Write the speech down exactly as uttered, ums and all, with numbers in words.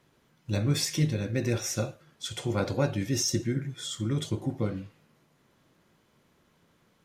La mosquée de la médersa se trouve à droite du vestibule sous l'autre coupole.